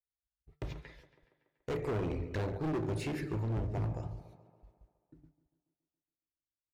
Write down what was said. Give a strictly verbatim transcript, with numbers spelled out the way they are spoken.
Eccolo lì, tranquillo e pacifico come un papa.